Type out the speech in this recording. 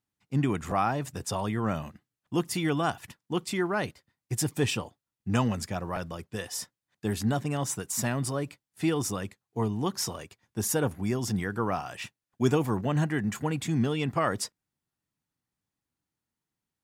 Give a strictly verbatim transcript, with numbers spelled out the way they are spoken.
into a drive that's all your own. Look to your left. Look to your right. It's official. No one's got a ride like this. There's nothing else that sounds like, feels like, or looks like the set of wheels in your garage. With over one hundred twenty-two million parts,